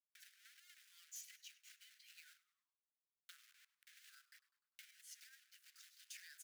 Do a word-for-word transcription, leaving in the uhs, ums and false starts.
that you put into your work, it's very difficult to translate.